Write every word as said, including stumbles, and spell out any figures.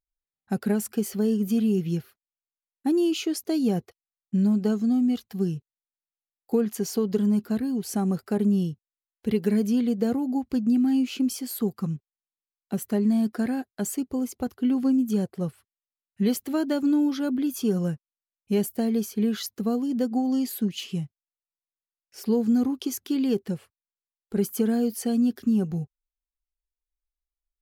окраской своих деревьев. Они еще стоят, но давно мертвы. Кольца содранной коры у самых корней преградили дорогу поднимающимся соком. Остальная кора осыпалась под клювами дятлов. Листва давно уже облетела, и остались лишь стволы да голые сучья. Словно руки скелетов, простираются они к небу.